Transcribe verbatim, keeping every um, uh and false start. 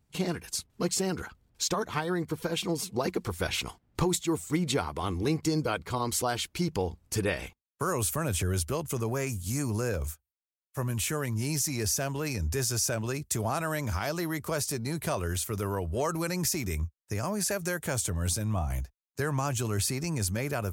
candidates like Sandra. Start hiring professionals like a professional. Post your free job on linkedin dot com slash people today. Burrow's furniture is built for the way you live. From ensuring easy assembly and disassembly to honoring highly requested new colors for their award-winning seating, they always have their customers in mind. Their modular seating is made out of